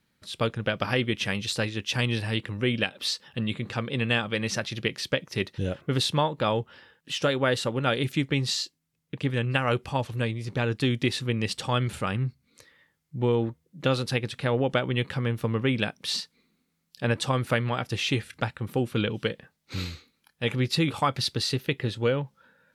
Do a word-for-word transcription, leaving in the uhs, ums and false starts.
spoken about behaviour change, a stage of change and how you can relapse and you can come in and out of it, and it's actually to be expected. Yeah. With a SMART goal, straight away it's like, well, no, if you've been given a narrow path of no, you need to be able to do this within this time frame, well, doesn't take into account, well, what about when you're coming from a relapse and the time frame might have to shift back and forth a little bit. Mm. And it can be too hyper specific as well.